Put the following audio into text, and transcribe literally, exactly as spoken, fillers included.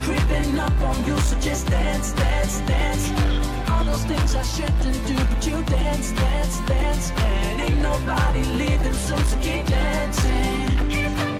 creeping up on you, so just dance, dance, dance. All those things I shouldn't do, but you dance, dance, dance. And ain't nobody leaving soon, so keep dancing.